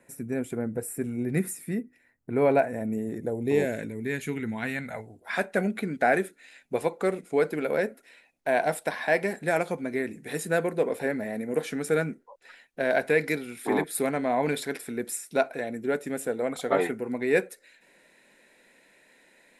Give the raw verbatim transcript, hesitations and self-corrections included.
بس الدنيا مش تمام، بس اللي نفسي فيه اللي هو لا يعني لو قول. ليا لو ليا شغل معين، او حتى ممكن انت عارف بفكر في وقت من الاوقات آه، افتح حاجه ليها علاقه بمجالي، بحيث ان انا برضه ابقى فاهمها. يعني ما اروحش مثلا آه، اتاجر في مم. لبس وانا ما عمري ما اشتغلت في اللبس، لا. يعني دلوقتي مثلا لو انا شغال في ايوه. البرمجيات،